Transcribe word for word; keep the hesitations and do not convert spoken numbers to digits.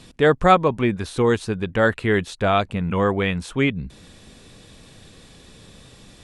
They're probably the source of the dark-haired stock in Norway and Sweden.